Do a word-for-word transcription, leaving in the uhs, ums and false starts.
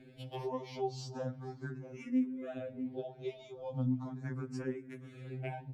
Social standard that any man or any woman could ever take.